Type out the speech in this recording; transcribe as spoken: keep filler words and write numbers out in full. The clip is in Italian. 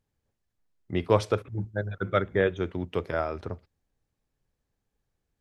Mi costa più prendere il parcheggio e tutto che altro.